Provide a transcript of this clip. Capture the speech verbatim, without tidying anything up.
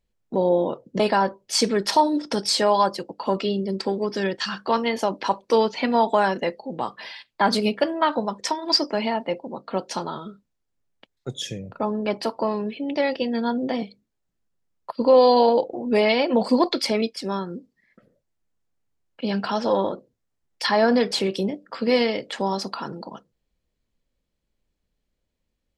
뭐, 내가 집을 처음부터 지어가지고 거기 있는 도구들을 다 꺼내서 밥도 해 먹어야 되고, 막, 나중에 끝나고 막 청소도 해야 되고, 막 그렇잖아. 그치. 그런 게 조금 힘들기는 한데, 그거 외에, 뭐, 그것도 재밌지만, 그냥 가서 자연을 즐기는? 그게 좋아서 가는 것 같아.